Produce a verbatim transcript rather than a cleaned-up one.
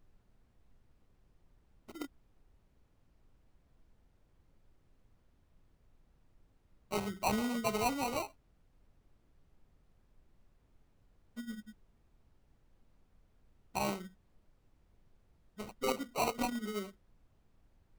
أمين المدرسة ده؟ أيوة. بس كنت أيمن ليه؟